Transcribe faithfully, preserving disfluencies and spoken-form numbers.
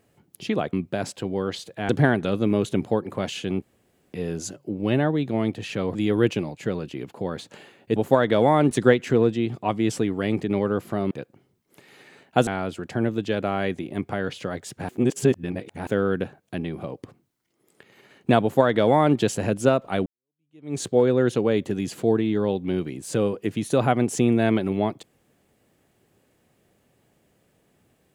She liked them best to worst. As a parent, though, the most important question is, when are we going to show the original trilogy, of course? It, before I go on, it's a great trilogy, obviously ranked in order from it. As, as Return of the Jedi, The Empire Strikes Back, and this is the third, A New Hope. Now, before I go on, just a heads up, I will be giving spoilers away to these forty-year-old movies. So if you still haven't seen them and want to